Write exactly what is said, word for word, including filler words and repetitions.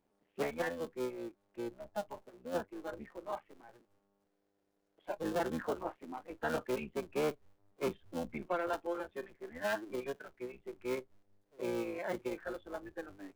que hay algo que, que no está por perder, que el barbijo no hace mal. O sea, el barbijo no hace mal. Están los que dicen que es útil para la población en general y hay otros que dicen que eh, hay que dejarlo solamente en los médicos.